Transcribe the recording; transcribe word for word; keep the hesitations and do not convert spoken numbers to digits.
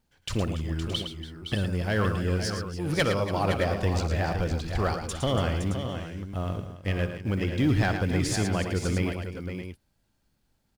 twenty years. And the irony is, we've got a lot of bad things that have happened throughout time, uh, and it, when they do happen, they seem like they're the main